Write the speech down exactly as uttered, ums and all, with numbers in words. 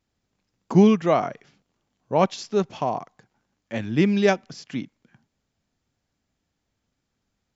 Gul Drive, Rochester Park and Lim Liak Street.